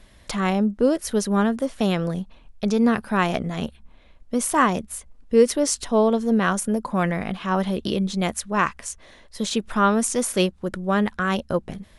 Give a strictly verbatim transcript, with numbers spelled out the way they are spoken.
time, Boots was one of the family and did not cry at night. Besides, Boots was told of the mouse in the corner and how it had eaten Jeanette's wax, so she promised to sleep with one eye open.